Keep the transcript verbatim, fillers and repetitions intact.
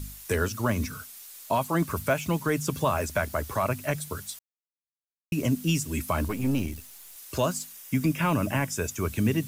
there's Grainger, offering professional-grade supplies backed by product experts and easily find what you need. Plus, you can count on access to a committed